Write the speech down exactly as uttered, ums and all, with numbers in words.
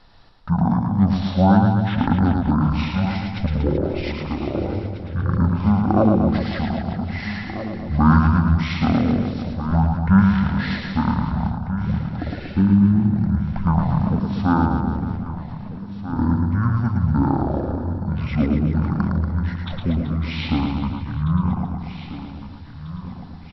During the fringe innovations to Moscow, he entered our service, made himself prodigious favour with the whole imperial family, and even now is only in his twenty-second year.